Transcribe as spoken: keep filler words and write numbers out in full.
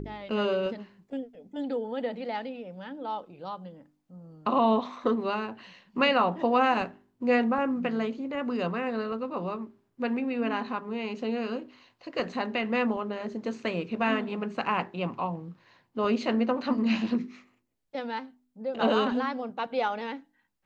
ใช่เออ เธอฉันเพิ่งเพิ่งดูเมื่อเดือนที่แล้วนี่เองมั้งรอบอีกรอบหนึ่งอ่ะอืม อ๋อว่าไม่หรอกเพราะว่า งานบ้านมันเป็นอะไรอืมที่น่าเบื่อมากเลยแล้วก็แบบว่ามันไม่มีเวลาทำไงฉันก็เลยเอ้ยถ้าเกิดฉันเป็นแม่มดนะฉันจะเสกให้บ้านนี้อืมมันสะอาดเอี่ยมอ่องโดยที่ฉันไม่ต้องทำงาน ใช่ไหมด้วย เอแบบว่าไล่อ มนต์แป๊บเดียวนะ